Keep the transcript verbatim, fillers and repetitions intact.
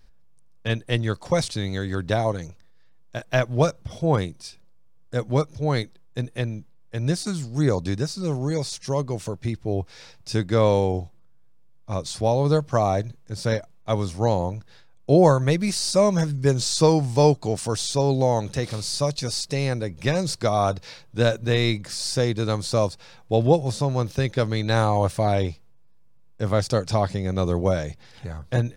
and, and you're questioning or you're doubting, at, at what point, at what point, and, and, and this is real, dude, this is a real struggle for people to go uh, swallow their pride and say, I was wrong. Or maybe some have been so vocal for so long, taken such a stand against God that they say to themselves, well, what will someone think of me now if I, if I start talking another way? Yeah. And,